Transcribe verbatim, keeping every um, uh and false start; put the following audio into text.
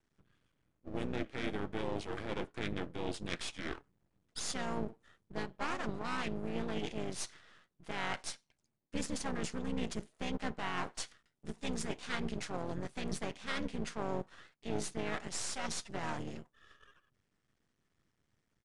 when they pay their bills or ahead of paying their bills next year. So the bottom line really is that business owners really need to think about the things they can control, and the things they can control is their assessed value.